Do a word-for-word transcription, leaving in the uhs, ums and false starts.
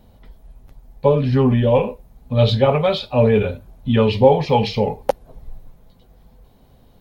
Pel juliol, les garbes a l'era i els bous al sol.